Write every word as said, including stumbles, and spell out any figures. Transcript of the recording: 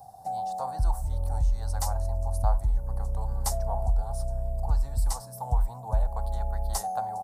Seguinte, talvez eu fique uns dias agora sem postar vídeo porque eu tô no meio de uma mudança. Inclusive, se vocês estão ouvindo o eco aqui é porque tá meio